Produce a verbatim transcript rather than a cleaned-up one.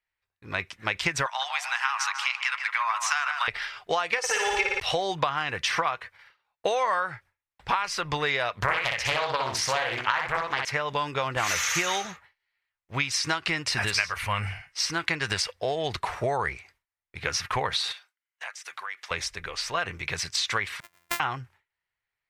My my kids are always in the house. I can't get them to go outside. I'm like, well, I guess they won't get pulled behind a truck or possibly uh, break a tailbone sledding. I broke my tailbone going down a hill. We snuck into that's this. That's never fun. Snuck into this old quarry because, of course, that's the great place to go sledding because it's straight down.